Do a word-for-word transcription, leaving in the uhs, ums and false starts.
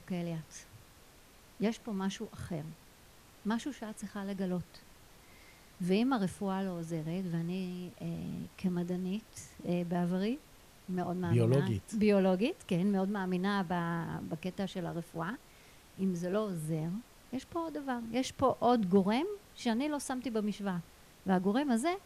קליאס. יש פה משהו אחר. משהו שאת צריכה לגלות. ואם הרפואה לא עוזרת, ואני אה, כמדענית אה, בעברי, מאוד מאמינה... ביולוגית. ביולוגית, כן, מאוד מאמינה בקטע של הרפואה. אם זה לא עוזר, יש פה עוד דבר. יש פה עוד גורם שאני לא שמתי במשוואה. והגורם הזה